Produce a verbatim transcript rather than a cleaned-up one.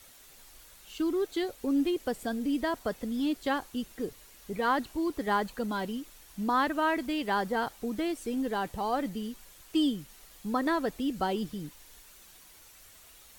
शुरू च उं'दी पसंदीदा पत्नियें चा इक, राजपूत राजकमारी, मारवाड़ दे राजा उदय सिंह राठौर दी धीऽ मनावती बाई ही।